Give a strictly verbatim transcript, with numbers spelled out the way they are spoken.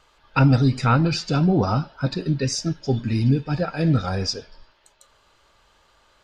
Amerikanisch Samoa hatte indessen Probleme bei der Einreise.